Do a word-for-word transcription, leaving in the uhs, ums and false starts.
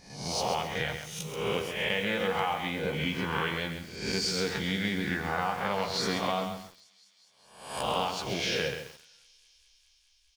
podcast. Any other hobby that we can bring in. This is a community that you're not going to want to sleep on. Lots of cool shit.